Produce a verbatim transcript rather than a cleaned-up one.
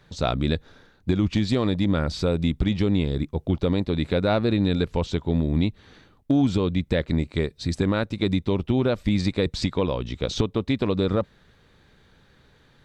dell'uccisione di massa di prigionieri, occultamento di cadaveri nelle fosse comuni, uso di tecniche sistematiche di tortura fisica e psicologica. Sottotitolo del rapporto: